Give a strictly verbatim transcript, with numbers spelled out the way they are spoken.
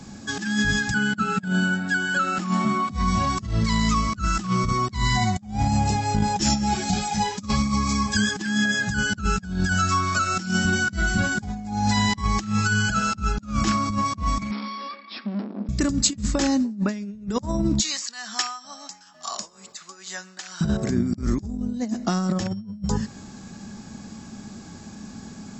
ត្រឹមជាហ្វេនបេងដូងជាស្នេហាឲ្យធ្វើយ៉ាងណាឬរួលះអារម្មណ៍